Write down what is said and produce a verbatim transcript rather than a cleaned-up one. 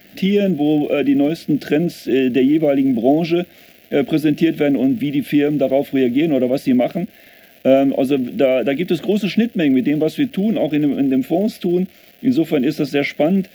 präsentieren, wo äh, die neuesten Trends äh, der jeweiligen Branche äh, präsentiert werden und wie die Firmen darauf reagieren oder was sie machen. Ähm, also da, da gibt es große Schnittmengen mit dem, was wir tun, auch in dem, in dem Fonds tun. Insofern ist das sehr spannend.